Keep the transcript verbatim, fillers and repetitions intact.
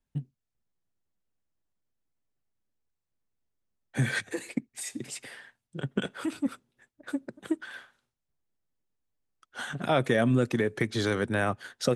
Okay, I'm looking at pictures of it now. So